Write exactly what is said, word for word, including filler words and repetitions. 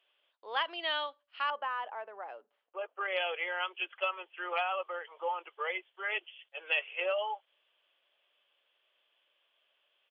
Let me know, how bad are the roads? Slippery out here. I'm just coming through Haliburton going to Bracebridge, and the hill